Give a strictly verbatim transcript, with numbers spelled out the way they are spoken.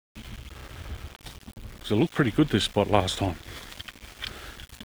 Because it looked pretty good this spot last time.